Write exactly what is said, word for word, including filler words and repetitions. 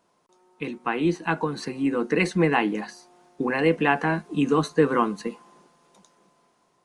El país ha conseguido tres medallas, una de plata y dos de bronce.